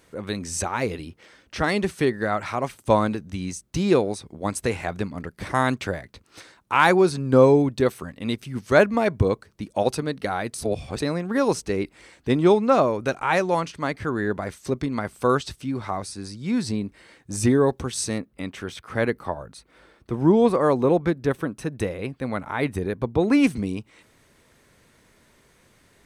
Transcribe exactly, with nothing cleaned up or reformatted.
of anxiety trying to figure out how to fund these deals once they have them under contract. I was no different. And if you've read my book, The Ultimate Guide to Wholesaling Real Estate, then you'll know that I launched my career by flipping my first few houses using zero percent interest credit cards. The rules are a little bit different today than when I did it, but believe me,